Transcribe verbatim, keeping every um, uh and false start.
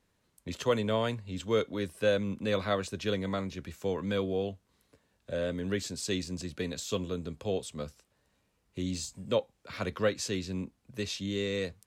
He's twenty-nine. He's worked with um, Neil Harris, the Gillingham manager, before at Millwall. Um, in recent seasons, he's been at Sunderland and Portsmouth. He's not had a great season this year.